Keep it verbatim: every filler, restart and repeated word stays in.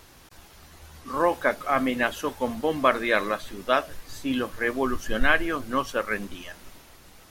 Roca amenazó con bombardear la ciudad si los revolucionarios no se rendían.